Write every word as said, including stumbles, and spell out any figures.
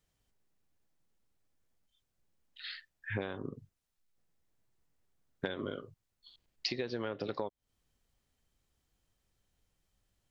হ্যাঁ, হ্যাঁ ম্যাম। ঠিক আছে ম্যাম, তাহলে